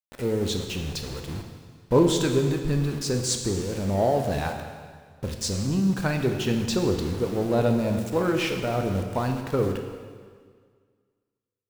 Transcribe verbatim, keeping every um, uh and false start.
airs of gentility, boast of independence and spirit and all that, but it's a mean kind of gentility that will let a man flourish about in a fine coat